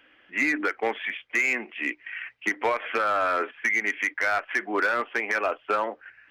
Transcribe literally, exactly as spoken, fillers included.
medida consistente que possa significar segurança em relação